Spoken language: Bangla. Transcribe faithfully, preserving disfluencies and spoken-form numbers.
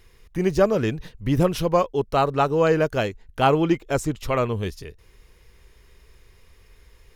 তিনি জানালেন, বিধানসভা ও তার লাগোয়া এলাকায় কার্বলিক অ্যাসিড ছড়ানো হয়েছে।